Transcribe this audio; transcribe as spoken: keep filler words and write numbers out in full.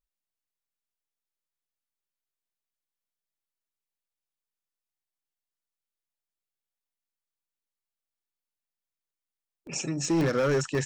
Sí, sí, verdad, es que es